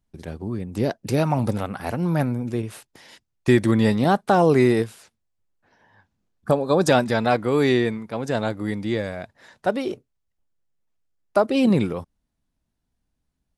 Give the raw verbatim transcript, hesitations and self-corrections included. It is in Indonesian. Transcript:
diraguin. Dia dia emang beneran Iron Man, Liv. Di dunia nyata, Liv. Kamu kamu jangan jangan raguin, kamu jangan raguin dia. Tapi tapi ini loh.